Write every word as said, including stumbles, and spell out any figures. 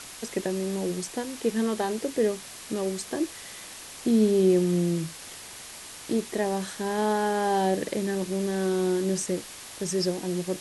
que también me gustan, quizá no tanto, pero me gustan. Y, y trabajar en alguna, no sé, pues eso, a lo mejor